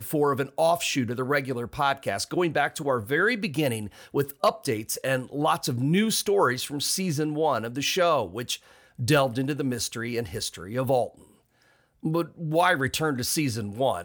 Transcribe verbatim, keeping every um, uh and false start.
for of an offshoot of the regular podcast, going back to our very beginning with updates and lots of new stories from season one of the show, which delved into the mystery and history of Alton. But why return to season one?